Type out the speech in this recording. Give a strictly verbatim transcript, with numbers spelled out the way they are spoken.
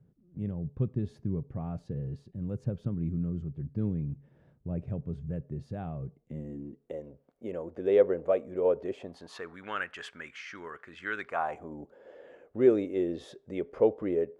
you know, put this through a process, and let's have somebody who knows what they're doing, like, help us vet this out. And, and you know, do they ever invite you to auditions and say, we want to just make sure, because you're the guy who really is the appropriate